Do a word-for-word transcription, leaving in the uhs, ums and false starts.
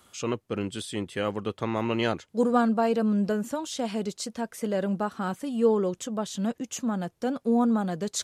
Şonap birinji sentýabrda tamamlanýar. Gurban bayramyndan soň şäher içi taksileriň bahasy ýolagçy başyna üç manatdan on manata